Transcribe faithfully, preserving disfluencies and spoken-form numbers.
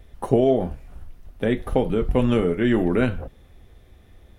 K. De kodde på nøre jorde.